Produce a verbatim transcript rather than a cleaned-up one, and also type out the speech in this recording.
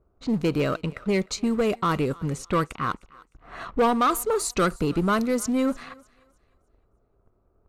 video and clear two-way audio from the Stork app. While Massimo's Stork baby monitors knew